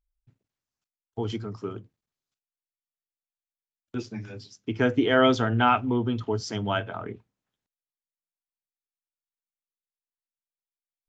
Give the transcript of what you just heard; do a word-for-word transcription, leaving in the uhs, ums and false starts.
What would you conclude? Just think that's just because the arrows are not moving towards the same Y value.